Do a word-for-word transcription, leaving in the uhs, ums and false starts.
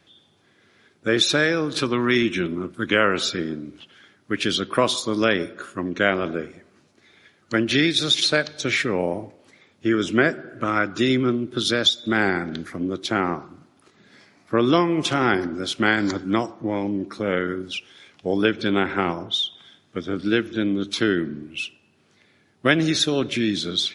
They sailed to the region of the Gerasenes, which is across the lake from Galilee. When Jesus stepped ashore, he was met by a demon-possessed man from the town. For a long time, this man had not worn clothes or lived in a house, but had lived in the tombs. When he saw Jesus,